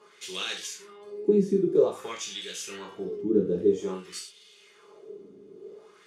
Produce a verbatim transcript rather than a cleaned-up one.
Soares, conhecido pela forte ligação à cultura da região dos